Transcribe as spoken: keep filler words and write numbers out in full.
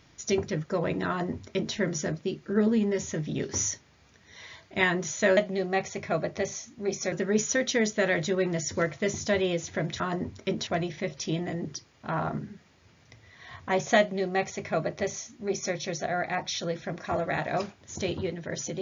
distinctive going on in terms of the earliness of use. And so New Mexico, but this research, the researchers that are doing this work, this study is from in twenty fifteen, and um, I said New Mexico, but this researchers are actually from Colorado State University.